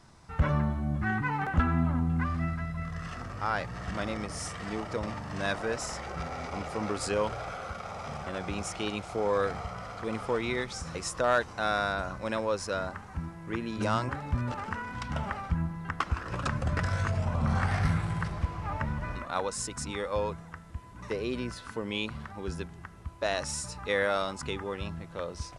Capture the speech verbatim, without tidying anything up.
Hi, my name is Nilton Neves. I'm from Brazil and I've been skating for twenty-four years. I started uh, when I was uh, really young. I was six years old. The eighties for me was the best era on skateboarding because